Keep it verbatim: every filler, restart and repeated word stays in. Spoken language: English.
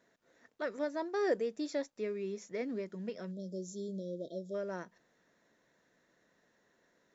like for example they teach us theories then we have to make a magazine or whatever lah